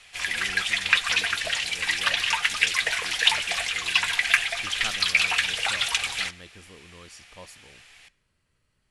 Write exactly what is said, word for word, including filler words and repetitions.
He's coming around in the shop to try and make as little noise as possible.